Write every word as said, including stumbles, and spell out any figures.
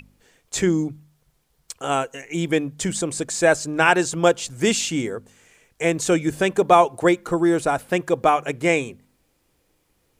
to uh, even to some success, not as much this year. And so you think about great careers. I think about, again,